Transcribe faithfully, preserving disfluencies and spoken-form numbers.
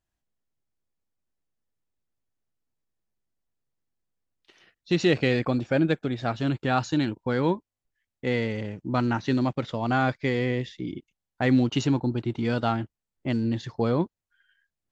Sí, sí, es que con diferentes actualizaciones que hacen en el juego, eh, van naciendo más personajes y hay muchísima competitividad también en ese juego.